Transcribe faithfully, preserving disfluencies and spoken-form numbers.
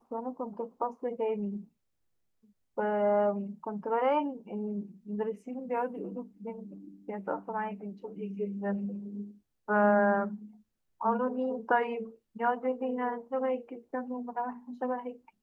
أنا كنت في فصل تاني، فكنت بلاقي إن المدرسين بيقعدوا يقولوا في بنت كانت واقفة معايا كانت شاطرة جدا. ف قالوا مين طيب؟ يقعد يقول لي أنا شبهك جدا وملامحها شبهك.